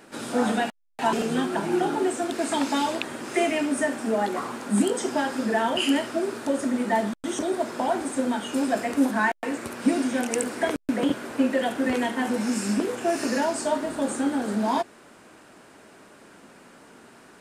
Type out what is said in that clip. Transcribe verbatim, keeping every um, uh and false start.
onde vai estar no Natal. Então, começando por São Paulo, teremos aqui, olha, vinte e quatro graus, né, com possibilidade de chuva, pode ser uma chuva até com raios. Rio de Janeiro também, temperatura aí na casa dos vinte e oito graus, só reforçando as nove.